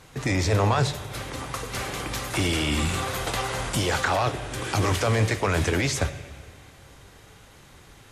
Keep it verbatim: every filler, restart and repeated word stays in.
Te dice no más y, y acaba abruptamente con la entrevista.